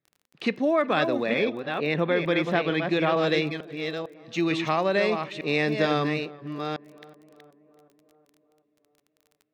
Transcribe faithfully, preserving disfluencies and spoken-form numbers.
Kippur, by the way, and hope everybody's having a good holiday, Jewish holiday, and um,